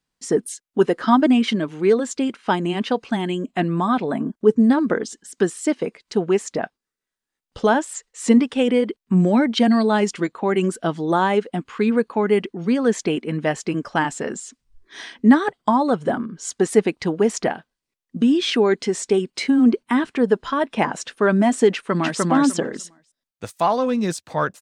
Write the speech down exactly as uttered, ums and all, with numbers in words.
Massachusetts with a combination of real estate financial planning and modeling with numbers specific to Wista, plus syndicated, more generalized recordings of live and pre-recorded real estate investing classes. Not all of them specific to Wista. Be sure to stay tuned after the podcast for a message from our sponsors. The following is part